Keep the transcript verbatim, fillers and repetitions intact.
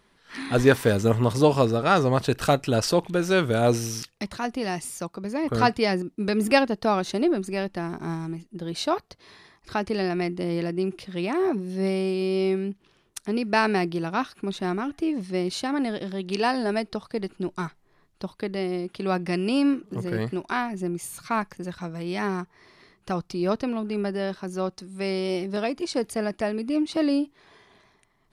אז יפה, אז אנחנו נחזור חזרה, אז אמרת שהתחלת לעסוק בזה, ואז... התחלתי לעסוק בזה, okay. התחלתי אז, במסגרת התואר השני, במסגרת הדרישות, התחלתי ללמד ילדים קריאה, ואני באה מהגיל הרך, כמו שאמרתי, ושם אני רגילה ללמד תוך כדי תנועה. תוך כדי, כאילו הגנים, okay. זה תנועה, זה משחק, זה חוויה, את האותיות הם לומדים בדרך הזאת, ו... וראיתי שאצל התלמידים שלי,